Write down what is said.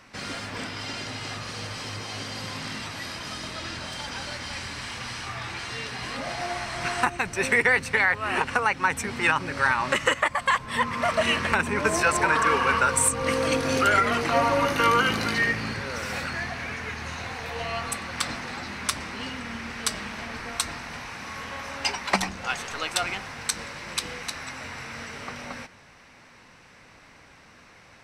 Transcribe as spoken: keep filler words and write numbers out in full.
Did you hear Jared? I like my two feet on the ground. He was just gonna do it with us. Alright, stretch your legs out again.